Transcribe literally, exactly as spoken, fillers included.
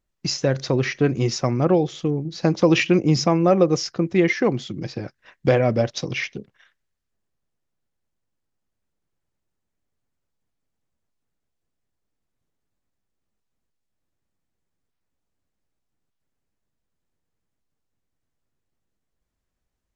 İster çalıştığın insanlar olsun. Sen çalıştığın insanlarla da sıkıntı yaşıyor musun mesela? Beraber çalıştığın.